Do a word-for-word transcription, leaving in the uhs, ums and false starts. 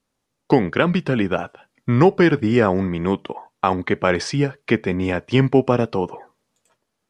Con gran vitalidad, no perdía un minuto, aunque parecía que tenía tiempo para todo.